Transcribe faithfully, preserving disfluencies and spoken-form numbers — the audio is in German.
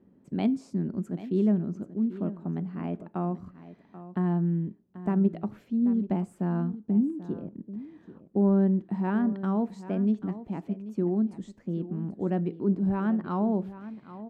Menschen und unsere Fehler und unsere Unvollkommenheit auch ähm, damit auch viel besser umgehen und hören auf, ständig nach Perfektion zu streben oder wir, und hören auf,